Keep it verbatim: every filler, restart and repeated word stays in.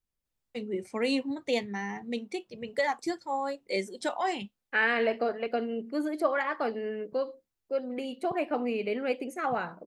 Mình hủy free không mất tiền mà, mình thích thì mình cứ đặt trước thôi để giữ chỗ ấy. À, lại còn lại còn cứ giữ chỗ đã, còn có có đi chốt hay không thì đến lúc đấy tính sau à?